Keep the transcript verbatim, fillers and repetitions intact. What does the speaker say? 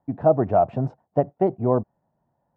coverage options that fit your